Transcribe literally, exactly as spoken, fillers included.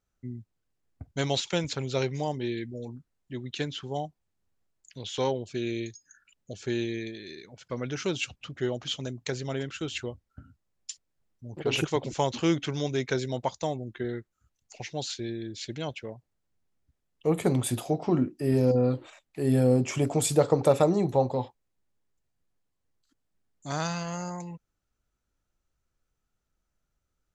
Mm. Même en semaine, ça nous arrive moins, mais bon, les week-ends, souvent, on sort, on fait, on fait, on fait pas mal de choses, surtout qu'en plus, on aime quasiment les mêmes choses, tu vois. Donc, à chaque fois qu'on fait un truc, tout le monde est quasiment partant, donc euh, franchement, c'est, c'est bien, tu vois. Ok, donc c'est trop cool. Et, euh, et euh, tu les considères comme ta famille ou pas encore? Ah,